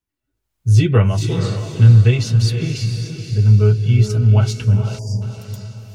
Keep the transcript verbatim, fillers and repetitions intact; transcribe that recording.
Zebra mussels, an invasive species, live in both east and west Twin Lakes.